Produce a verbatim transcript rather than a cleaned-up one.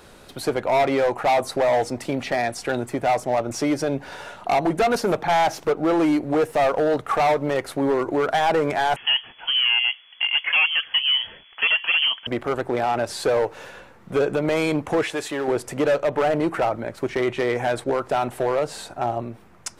specific audio, crowd swells, and team chants during the two thousand eleven season. Um, we've done this in the past, but really with our old crowd mix, we were we're adding assets, to be perfectly honest. So the the main push this year was to get a, a brand new crowd mix, which A J has worked on for us. Um,